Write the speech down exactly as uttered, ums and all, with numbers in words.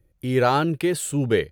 ایران کے صوبے